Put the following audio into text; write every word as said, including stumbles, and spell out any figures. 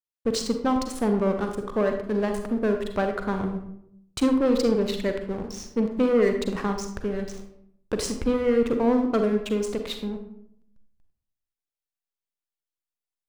which did not assemble as a court unless convoked by the Crown, two great English tribunals, inferior to the House of Peers, but superior to all other jurisdiction.